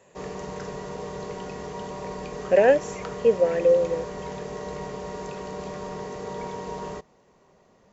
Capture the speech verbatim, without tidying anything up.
Раз и валиума.